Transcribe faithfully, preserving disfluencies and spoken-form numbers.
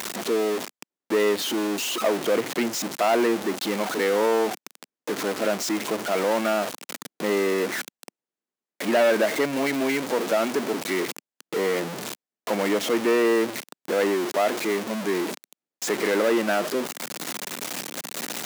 de sus autores principales, de quien lo creó, que fue Francisco Escalona. Eh, y la verdad es que es muy, muy importante porque eh, como yo soy de, de Valledupar, que es donde se creó el vallenato,